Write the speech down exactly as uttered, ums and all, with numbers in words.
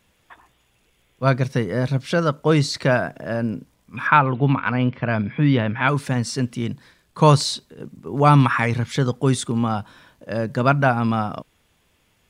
waa gartay rabshada qoyska maxaa lagu macnayn karaa muxuu yahay maxaa u fahansantiin koos waa maxay rabshada qoysku ma gabadha ama